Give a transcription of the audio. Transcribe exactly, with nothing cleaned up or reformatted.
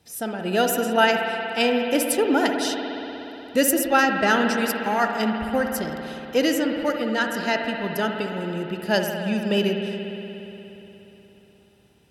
somebody else's life, and it's too much. This is why boundaries are important. It is important not to have people dumping on you because you've made it